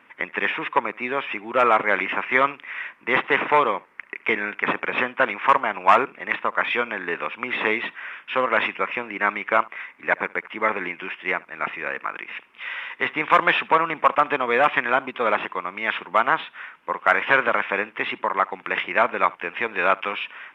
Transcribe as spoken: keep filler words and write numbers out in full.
Entre sus cometidos figura la realización de este foro que en el que se presenta el informe anual, en esta ocasión el de dos mil seis, sobre la situación dinámica y las perspectivas de la industria en la ciudad de Madrid. Este informe supone una importante novedad en el ámbito de las economías urbanas, por carecer de referentes y por la complejidad de la obtención de datos